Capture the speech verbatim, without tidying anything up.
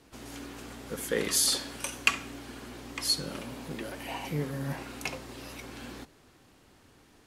the face. So we got here.